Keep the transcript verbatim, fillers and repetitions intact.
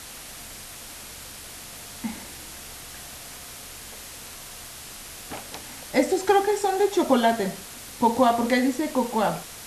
Estos creo que son de chocolate. Cocoa, porque ahí dice cocoa.